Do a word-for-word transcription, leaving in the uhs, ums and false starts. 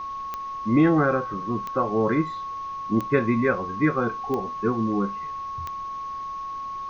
Mi ara tezzuḍ taɣuṛi-s, nekk ad iliɣ bdiɣ rekkuɣ ddaw n wakal.